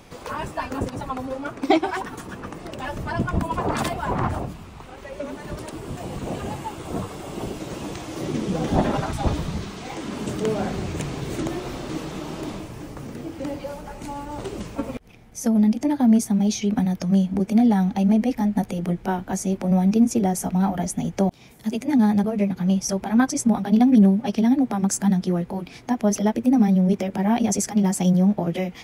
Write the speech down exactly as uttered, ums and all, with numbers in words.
Astaga, masih bisa mama rumah. Parang parang kamu mau makan tayo ah. So, nandito na kami sa My Shrimp Anatomy. Buti na lang ay may vacant na table pa kasi punuan din sila sa mga oras na ito. At ito na nga, nag-order na kami. So, para ma-access mo ang kanilang menu ay kailangan mo pa mag-scan ng Q R code. Tapos, lalapit din naman yung waiter para i-assist kanila sa inyong order.